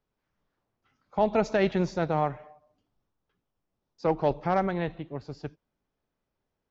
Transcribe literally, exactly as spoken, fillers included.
Contrast agents that are so-called paramagnetic or susceptible